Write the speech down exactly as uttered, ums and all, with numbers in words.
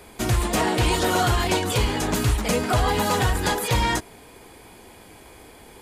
Я вижу ориентир, рекою разноцвет.